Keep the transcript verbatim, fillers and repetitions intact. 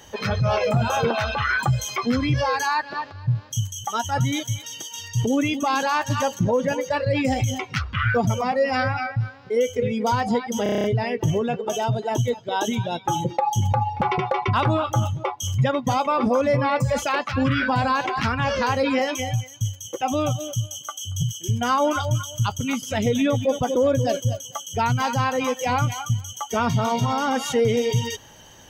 पूरी बारात माता जी पूरी बारात जब भोजन कर रही है तो हमारे यहाँ एक रिवाज है कि महिलाएं ढोलक बजा बजा के गारी गाती हैं। अब जब बाबा भोलेनाथ के साथ पूरी बारात खाना खा रही है तब नाउन अपनी सहेलियों को बटोर कर गाना गा रही है। क्या कहवा से